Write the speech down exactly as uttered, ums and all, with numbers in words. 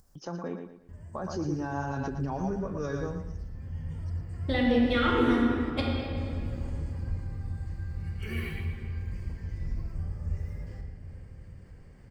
Trong cái quá trình à, làm việc nhóm với mọi người không? Làm việc nhóm hả? Ê,